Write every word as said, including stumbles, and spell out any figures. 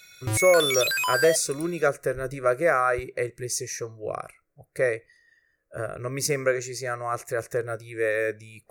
console adesso l'unica alternativa che hai è il PlayStation V R, ok? Uh, non mi sembra che ci siano altre alternative di